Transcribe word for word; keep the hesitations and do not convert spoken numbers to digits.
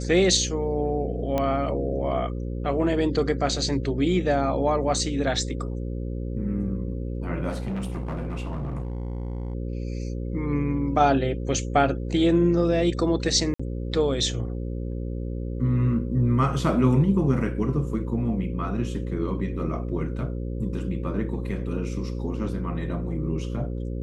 acceso o a, o a algún evento que pasas en tu vida o algo así drástico? Mm, la verdad es que nuestro padre nos abandonó. Mm, Vale, pues partiendo de ahí, ¿cómo te sentó eso? Mm, ma- o sea, lo único que recuerdo fue cómo mi madre se quedó viendo la puerta mientras mi padre cogía todas sus cosas de manera muy brusca